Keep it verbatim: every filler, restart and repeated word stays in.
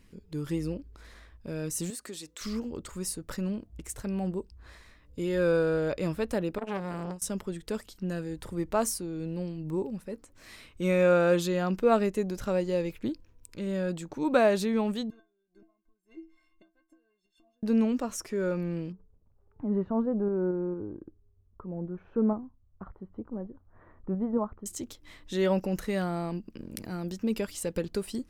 de raison. Euh, c'est juste que j'ai toujours trouvé ce prénom extrêmement beau. Et, euh, et en fait, à l'époque, j'avais un ancien producteur qui n'avait trouvé pas ce nom beau, en fait. Et euh, j'ai un peu arrêté de travailler avec lui. Et euh, du coup, bah, j'ai eu envie de, de m'imposer. Et en fait, j'ai changé de nom parce que euh, j'ai changé de, comment, de chemin artistique, on va dire, de vision artistique. J'ai rencontré un, un beatmaker qui s'appelle Tofi,